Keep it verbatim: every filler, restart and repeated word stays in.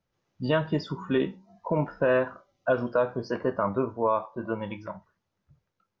Bien qu'essoufflé, Combeferre ajouta que c'était un devoir de donner l'exemple.